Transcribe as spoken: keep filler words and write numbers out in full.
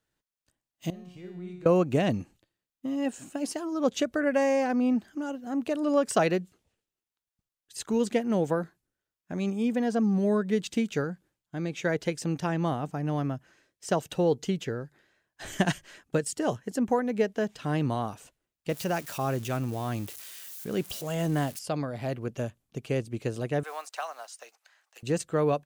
And here we go again. If I sound a little chipper today, I mean, I'm not, I'm getting a little excited. School's getting over. I mean, even as a mortgage teacher, I make sure I take some time off. I know I'm a self-told teacher, but still, it's important to get the time off. Get to that cottage, unwind. Really plan that summer ahead with the, the kids because like everyone's telling us, they, they just grow up